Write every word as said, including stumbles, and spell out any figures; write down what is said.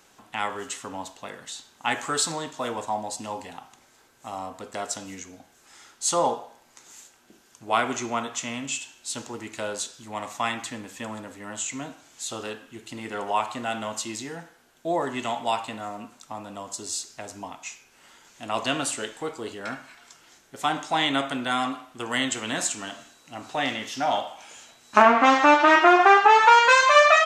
average for most players. I personally play with almost no gap, uh, but that's unusual. So, why would you want it changed? Simply because you want to fine-tune the feeling of your instrument so that you can either lock in on notes easier or you don't lock in on, on the notes as, as much. And I'll demonstrate quickly here. If I'm playing up and down the range of an instrument, I'm playing each note,